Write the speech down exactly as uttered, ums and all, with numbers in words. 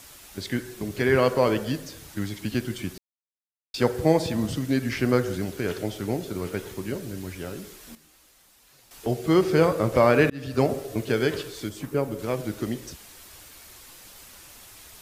Parce que, donc, quel est le rapport avec Git? Je vais vous expliquer tout de suite. Si on reprend, si vous vous souvenez du schéma que je vous ai montré il y a trente secondes, ça ne devrait pas être trop dur, mais moi j'y arrive. On peut faire un parallèle évident donc avec ce superbe graphe de commit.